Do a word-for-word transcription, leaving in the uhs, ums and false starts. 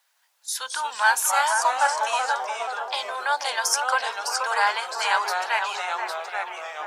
Su tumba se ha convertido en uno de los íconos culturales de Australia.